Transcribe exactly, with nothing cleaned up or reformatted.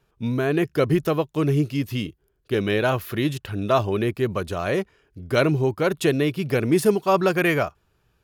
میں نے کبھی توقع نہیں کی تھی کہ میرا فریج ٹھنڈا ہونے کے بجائے گرم ہو کر چنئی کی گرمی سے مقابلہ کرے گا!